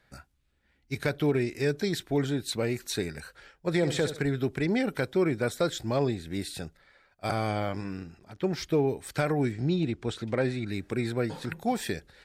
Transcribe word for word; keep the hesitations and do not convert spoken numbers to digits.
и которые это используют в своих целях. Вот я вам сейчас приведу пример, который достаточно малоизвестен. О, о том, что второй в мире после Бразилии производитель кофе